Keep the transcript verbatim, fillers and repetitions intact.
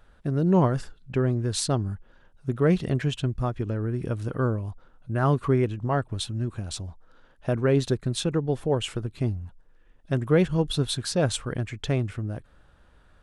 In the north, during this summer, the great interest and popularity of the Earl, now created Marquess of Newcastle, had raised a considerable force for the king, and great hopes of success were entertained from that